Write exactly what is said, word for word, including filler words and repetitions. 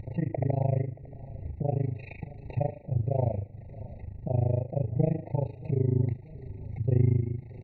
T P I, knowledge, tech and die uh, at great cost to the